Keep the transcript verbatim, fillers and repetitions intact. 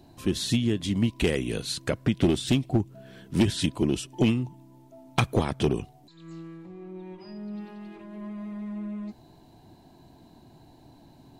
Profecia de Miqueias, capítulo cinco, versículos um a quatro.